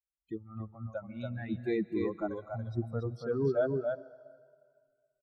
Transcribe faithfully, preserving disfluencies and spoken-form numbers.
que uno no contamina y que todo carga como si fuera un celular.